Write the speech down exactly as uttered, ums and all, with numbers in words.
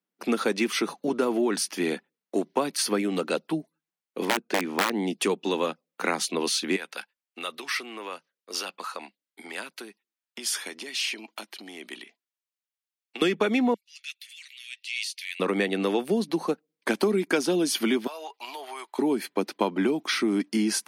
находивших удовольствие купать свою наготу в этой ванне теплого красного света, надушенного запахом мяты, исходящим от мебели. Но и помимо благотворного действия нарумяненного воздуха, который, казалось, вливал новую кровь под поблекшую и истлевшую